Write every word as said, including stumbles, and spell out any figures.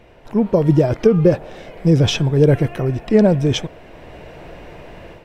klubba, vigyál többe, nézesse meg a gyerekekkel, hogy itt én edzés van.